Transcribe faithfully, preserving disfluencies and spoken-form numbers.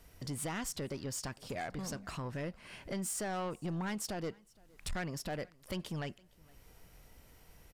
a disaster that you're stuck here because mm. of COVID. And so your mind started turning, started thinking like,